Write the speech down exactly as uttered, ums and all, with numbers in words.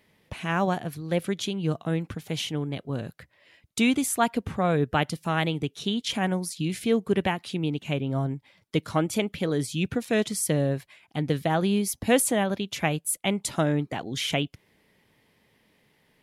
power of leveraging your own professional network. Do this like a pro by defining the key channels you feel good about communicating on, the content pillars you prefer to serve, and the values, personality traits, and tone that will shape